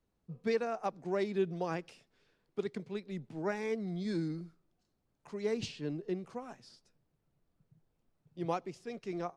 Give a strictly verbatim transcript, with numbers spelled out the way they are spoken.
better upgraded mic, but a completely brand new creation in Christ. You might be thinking,